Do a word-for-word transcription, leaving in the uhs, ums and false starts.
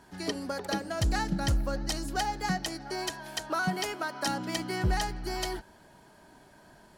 But I no get time for this way that we think. Money matter be the main thing.